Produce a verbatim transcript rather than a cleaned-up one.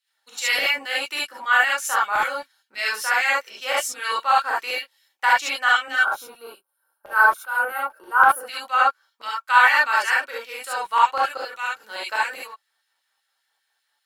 उचेले नैतिक मानक सांबाळून व्यवसायात येस मेळोवपा खातीर ताची नामना आशिल्ली. राजकारण्यांक लाच दिवपाक वा काळ्या बाजारपेठेचो वापर करपाक न्हयकार दिवप.